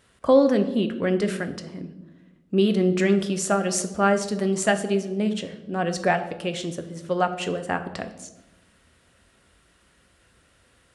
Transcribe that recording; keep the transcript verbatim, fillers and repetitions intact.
Cold and heat were indifferent to him. Meat and drink he sought as supplies to the necessities of nature, not as gratifications of his voluptuous appetites.